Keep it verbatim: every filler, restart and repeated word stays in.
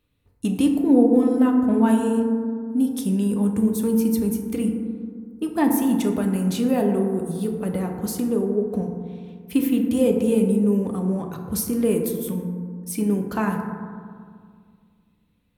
ìdínkù owó ńlá kan wáyé ní kínní ọdún twenty twenty three nígbà tí ìjọba nàìjíríà lo ìyípadà àkọsílẹ̀ owó kan fífi díẹ̀díẹ̀ nínú àwọn àkọsílẹ̀ tuntun sínú C A R.